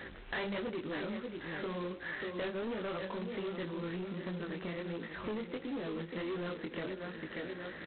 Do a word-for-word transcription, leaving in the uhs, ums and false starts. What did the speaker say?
I never did well, so there was only a lot of complaints and worries in terms of academics. Holistically, I was very well together.